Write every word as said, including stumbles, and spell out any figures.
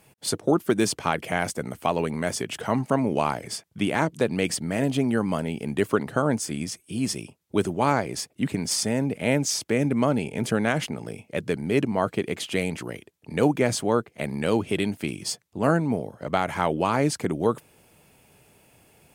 Support for this podcast and the following message come from Wise, the app that makes managing your money in different currencies easy. With Wise, you can send and spend money internationally at the mid-market exchange rate. No guesswork and no hidden fees. Learn more about how Wise could work